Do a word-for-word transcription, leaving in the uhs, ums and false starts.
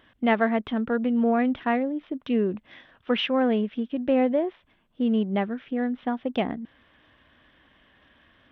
Never had temper been more entirely subdued, for surely if he could bear this, he need never fear himself again.